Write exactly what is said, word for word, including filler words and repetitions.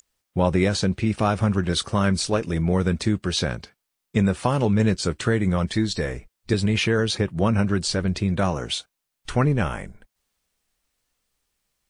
while the S and P five hundred has climbed slightly more than two percent. In the final minutes of trading on Tuesday, Disney shares hit one hundred seventeen dollars and twenty-nine cents.